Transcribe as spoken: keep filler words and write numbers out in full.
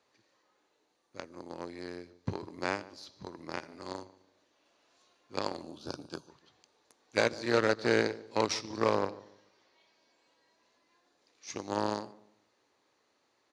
برنامه‌های پرمغز، پرمعنا و آموزنده بود. در زیارت عاشورا شما